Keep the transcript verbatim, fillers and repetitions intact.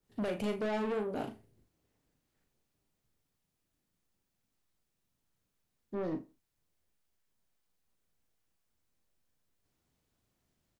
每天都要用的。嗯。